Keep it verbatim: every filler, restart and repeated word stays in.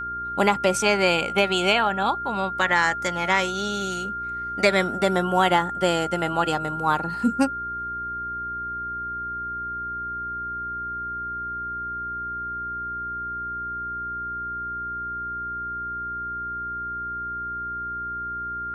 una especie de, de video, ¿no? Como para tener ahí de, mem- de memoria, de, de memoria, memoir.